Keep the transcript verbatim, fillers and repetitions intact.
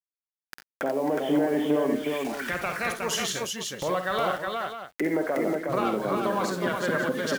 Καλό μεσημέρι σε όλους. Καταρχάς, πώς είσαι? Όλα καλά? Είμαι καλά. Μπράβο, αυτό μας ενδιαφέρει από την